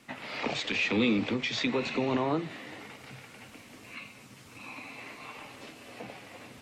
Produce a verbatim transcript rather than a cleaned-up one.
Mister Chalene, don't you see what's going on?